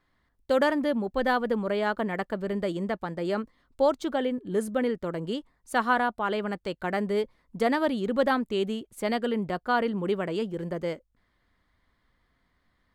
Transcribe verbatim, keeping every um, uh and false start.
தொடர்ந்து முப்பதாவது முறையாக நடக்கவிருந்த இந்த பந்தயம் போர்ச்சுகலின் லிஸ்பனில் தொடங்கி, சஹாரா பாலைவனத்தைக் கடந்து ஜனவரி இருபதாம் தேதி செனகலின் டக்காரில் முடிவடைய இருந்தது.